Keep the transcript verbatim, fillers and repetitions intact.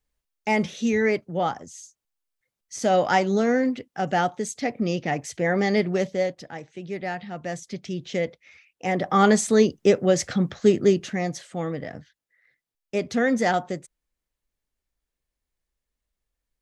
And here it was. So I learned about this technique. I experimented with it. I figured out how best to teach it. And honestly, it was completely transformative. It turns out that